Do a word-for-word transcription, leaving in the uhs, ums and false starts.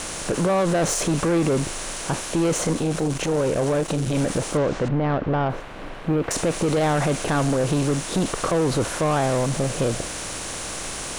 But while thus he brooded, a fierce and evil joy awoke in him at the thought that now at last the expected hour had come where he would heap coals of fire on her head.